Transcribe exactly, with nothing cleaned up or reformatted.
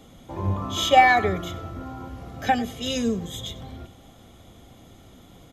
shattered, confused.